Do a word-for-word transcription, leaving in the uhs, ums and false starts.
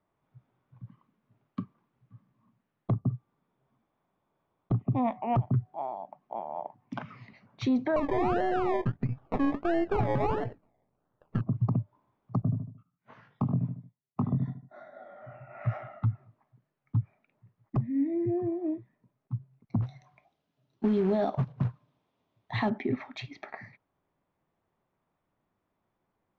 Oh, oh, oh, oh. Cheeseburger. Cheeseburger. Mm. We will have beautiful cheeseburger.